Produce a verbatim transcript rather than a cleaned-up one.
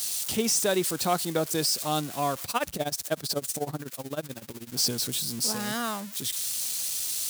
case study for talking about this on our podcast, episode four hundred eleven, I believe this is, which is insane. Wow. Just